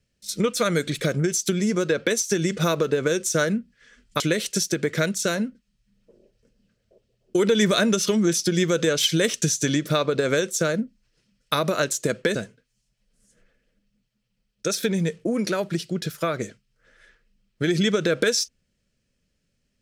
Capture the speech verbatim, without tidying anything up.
Nur zwei Möglichkeiten. Willst du lieber der beste Liebhaber der Welt sein, der schlechteste bekannt sein? Oder lieber andersrum, willst du lieber der schlechteste Liebhaber der Welt sein, aber als der Beste sein? Das finde ich eine unglaublich gute Frage. Will ich lieber der Beste